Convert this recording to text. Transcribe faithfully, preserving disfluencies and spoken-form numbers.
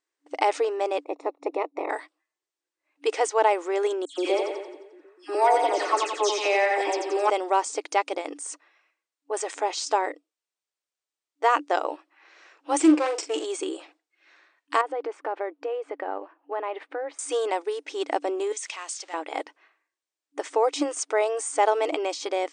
with every minute it took to get there. Because what I really needed, more than a comfortable chair and more than rustic decadence, was a fresh start. That, though, wasn't going to be easy. As I discovered days ago when I'd first seen a repeat of a newscast about it. The Fortune Springs Settlement Initiative